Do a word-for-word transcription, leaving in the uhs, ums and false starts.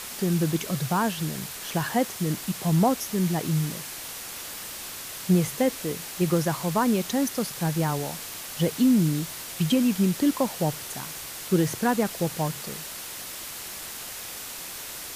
tym, by być odważnym, szlachetnym i pomocnym dla innych. Niestety jego zachowanie często sprawiało, że inni widzieli w nim tylko chłopca, który sprawia kłopoty.